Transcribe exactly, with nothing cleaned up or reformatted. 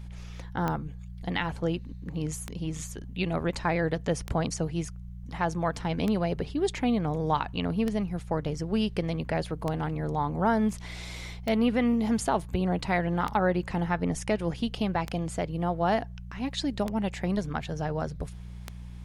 um, an athlete. He's, he's, you know, retired at this point, so he's has more time anyway, but he was training a lot. You know, he was in here four days a week, and then you guys were going on your long runs. And even himself being retired and not already kind of having a schedule, he came back in and said, you know what? I actually don't want to train as much as I was before.